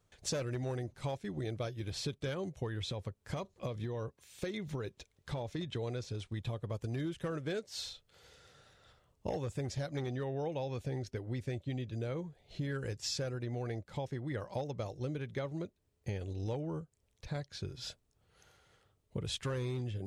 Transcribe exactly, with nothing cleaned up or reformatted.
Saturday Morning Coffee, we invite you to sit down, pour yourself a cup of your favorite coffee. Join us as we talk about the news, current events, all the things happening in your world, all the things that we think you need to know. Here at Saturday Morning Coffee, we are all about limited government and lower taxes. What a strange and